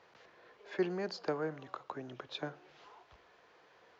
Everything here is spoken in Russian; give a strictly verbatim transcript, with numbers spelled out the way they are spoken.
фильмец давай мне какой нибудь а